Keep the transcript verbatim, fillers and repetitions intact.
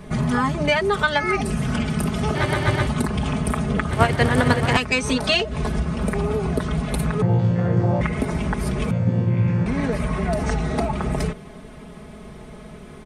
Ah, hindi anak, ang lamig. Oh, ito na naman kay kay Siki.